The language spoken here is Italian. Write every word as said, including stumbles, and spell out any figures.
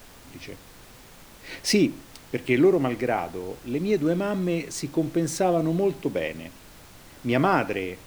Dice. Sì, perché loro malgrado le mie due mamme si compensavano molto bene. Mia madre